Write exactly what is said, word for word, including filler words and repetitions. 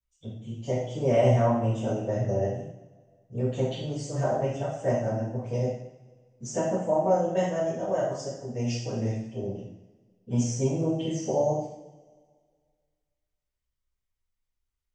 o que que é que é realmente a liberdade e o que é que isso realmente afeta, né? Porque, de certa forma, a liberdade não é você poder escolher tudo, e sim o que for.